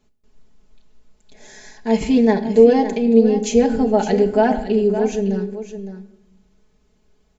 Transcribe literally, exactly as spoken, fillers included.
афина дуэт имени чехова олигарх и его жена